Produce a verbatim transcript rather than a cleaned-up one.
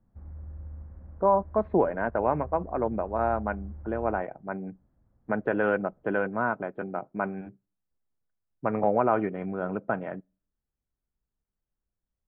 ก็ก็สวยนะแต่ว่ามันก็อารมณ์แบบว่ามันเขาเรียกว่าอะไรอ่ะมันมันเจริญแบบเจริญมากเลยจนแบบมันมันงงว่าเราอยู่ในเมืองหรือเปล่าเนี่ย